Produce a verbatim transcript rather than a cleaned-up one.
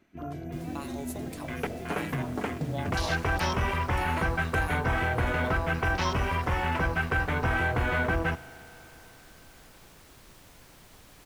八號風球好大風，旺角